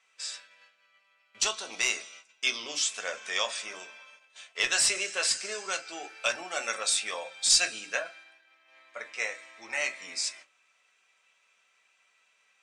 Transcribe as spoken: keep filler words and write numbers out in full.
Jo també, il·lustre Teòfil, he decidit escriure-t'ho en una narració seguida perquè coneguis